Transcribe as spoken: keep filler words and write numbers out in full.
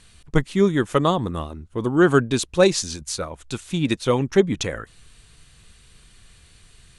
a peculiar phenomenon, for the river displaces itself to feed its own tributary.